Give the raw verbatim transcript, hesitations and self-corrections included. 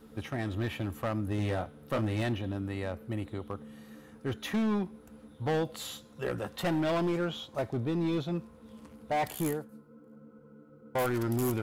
the transmission from the uh, from the engine in the uh, Mini Cooper. There's two bolts. They're the ten millimeters like we've been using back here. Already removed